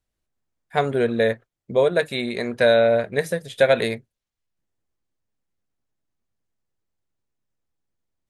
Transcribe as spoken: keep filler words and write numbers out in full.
الحمد لله. بقول لك ايه انت، نفسك تشتغل ايه؟